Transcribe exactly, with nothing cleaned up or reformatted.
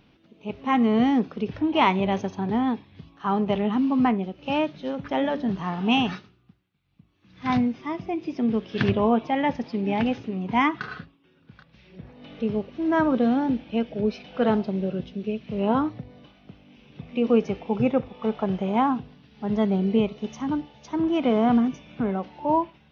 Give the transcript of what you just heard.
대파는 그리 큰 게 아니라서 저는 가운데를 한 번만 이렇게 쭉 잘라준 다음에 한 사 센티미터 정도 길이로 잘라서 준비하겠습니다. 그리고 콩나물은 백오십 그램 정도를 준비했고요. 그리고 이제 고기를 볶을 건데요. 먼저 냄비에 이렇게 참, 참기름 한 스푼을 넣고